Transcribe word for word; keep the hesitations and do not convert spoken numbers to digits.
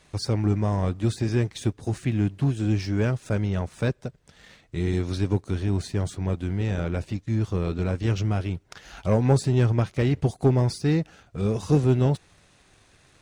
Rassemblement diocésain qui se profile le douze juin, famille en fête. Et vous évoquerez aussi en ce mois de mai la figure de la Vierge Marie. Alors, Monseigneur Marcaillet, pour commencer, euh, revenons